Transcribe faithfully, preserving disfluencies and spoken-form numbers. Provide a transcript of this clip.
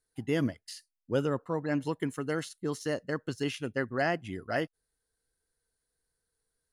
academics, whether a program's looking for their skill set, their position at their grad year, right?